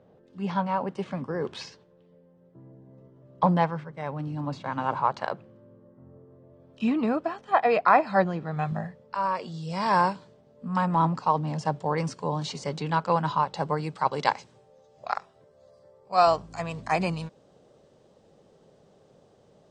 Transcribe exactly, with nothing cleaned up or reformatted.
we hung out with different groups. I'll never forget when you almost drowned in that hot tub. You knew about that? I mean, I hardly remember. Uh, yeah. My mom called me. I was at boarding school, and she said, do not go in a hot tub or you'd probably die. Wow. Well, I mean, I didn't even...